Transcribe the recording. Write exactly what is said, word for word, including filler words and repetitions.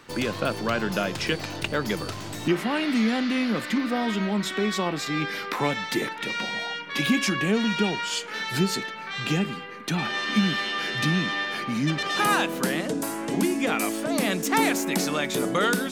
B F F Ride or Die Chick Caregiver. You find the ending of two thousand one Space Odyssey predictable. To get your daily dose, visit Getty dot E D U. Hi, friend. We got a fantastic selection of burgers,